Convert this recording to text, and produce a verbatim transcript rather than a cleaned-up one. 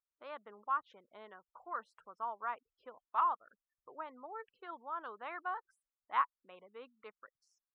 They had been watchin', and of course 'twas all right to kill father, but when Mord killed one o' their bucks, that made a big difference.